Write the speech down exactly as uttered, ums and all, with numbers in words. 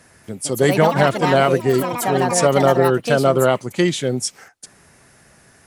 And so, and so they, they don't, don't have, have to navigate, navigate between seven other, ten other, ten other applications